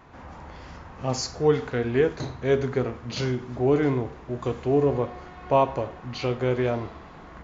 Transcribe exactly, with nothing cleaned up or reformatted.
а сколько лет эдгар j горину у которого папа джагарян